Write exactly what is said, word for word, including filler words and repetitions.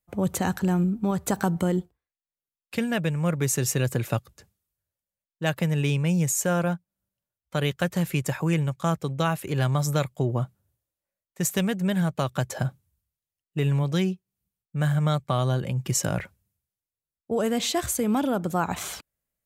والتأقلم والتقبل. كلنا بنمر بسلسلة الفقد، لكن اللي يميز سارة طريقتها في تحويل نقاط الضعف إلى مصدر قوة تستمد منها طاقتها للمضي مهما طال الانكسار. وإذا الشخص يمر بضعف